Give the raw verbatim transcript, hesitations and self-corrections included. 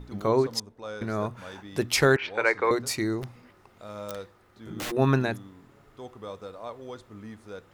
go to, you know, the church that I go to, the woman that talk about that. I always believe that